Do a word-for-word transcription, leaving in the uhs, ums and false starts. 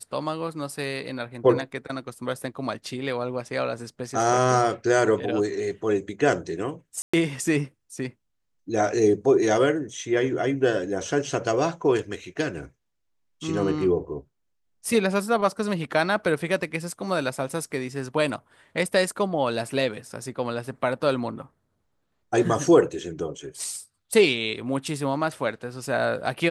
estómagos. No sé en Argentina Por, qué tan acostumbrados estén como al chile o algo así, o las especies fuertes. ah, claro, Pero por, eh, por el picante, ¿no? sí, sí, sí. La, eh, po- eh, a ver si hay, hay una, la salsa Tabasco es mexicana, si no me Mm, equivoco. sí, la salsa tabasco es mexicana, pero fíjate que esa es como de las salsas que dices, bueno, esta es como las leves, así como las de para todo el mundo. Hay más fuertes entonces. Sí, muchísimo más fuertes. O sea, aquí